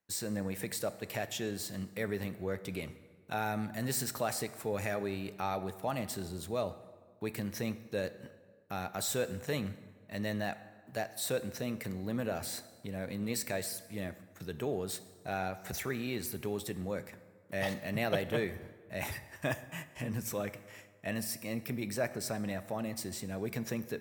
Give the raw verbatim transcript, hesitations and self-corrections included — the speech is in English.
and then we fixed up the catches and everything worked again. Um, and this is classic for how we are with finances as well. We can think that uh, a certain thing, and then that, that certain thing can limit us. You know, in this case, you know, for the doors, uh, for three years the doors didn't work, and, and now they do. And it's like, and it's and it can be exactly the same in our finances. You know, we can think that